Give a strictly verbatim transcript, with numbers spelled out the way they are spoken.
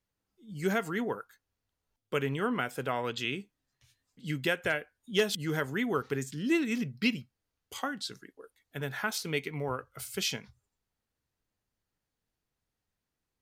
you have rework. But in your methodology, you get that, yes, you have rework, but it's little, little bitty parts of rework. And that has to make it more efficient.